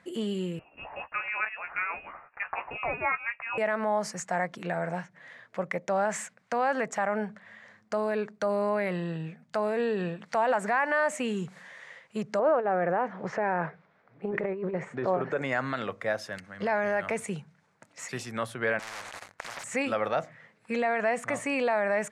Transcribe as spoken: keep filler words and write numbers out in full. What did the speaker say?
y quisiéramos estar aquí, la verdad, porque todas, todas le echaron todo el, todo el, todo el, todas las ganas y, y todo, la verdad, o sea, increíbles. Disfrutan todas. Y aman lo que hacen. Me la verdad que sí. Sí, sí, si no se hubieran... Sí. ¿La verdad? Y la verdad es que no. sí, la verdad es